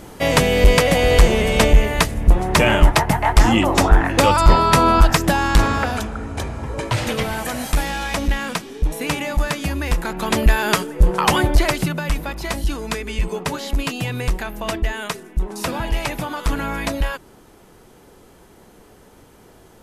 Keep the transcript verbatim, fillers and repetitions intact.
down T H dot com. Come down. I won't chase you, but if I chase you, maybe you go push me and make her fall down. So I did it for my corner right now.